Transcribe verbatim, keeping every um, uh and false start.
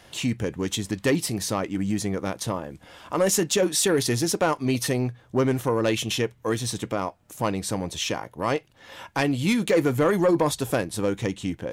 Cupid, which is the dating site you were using at that time. And I said, Joe, seriously, is this about meeting women for a relationship, or is this about finding someone to shag, right? And you gave a very robust defense of OkCupid.